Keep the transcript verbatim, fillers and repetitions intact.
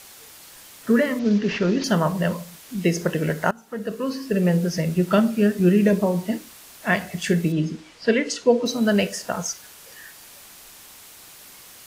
Today I am going to show you some of them, this particular task, but the process remains the same. You come here, you read about them, and it should be easy. So let's focus on the next task.